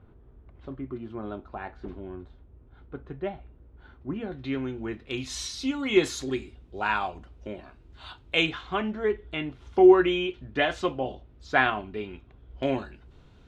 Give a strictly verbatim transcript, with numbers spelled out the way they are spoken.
Some people use one of them klaxon horns. But today, we are dealing with a seriously loud horn. A one hundred forty decibel sounding horn.